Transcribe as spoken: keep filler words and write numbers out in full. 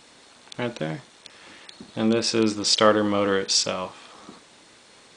right there. And this is the starter motor itself.